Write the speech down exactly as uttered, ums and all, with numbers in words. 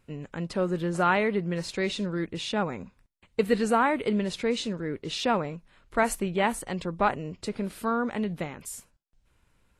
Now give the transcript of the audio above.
until the desired administration route is showing. If the desired administration route is showing, press the Yes Enter button to confirm and advance.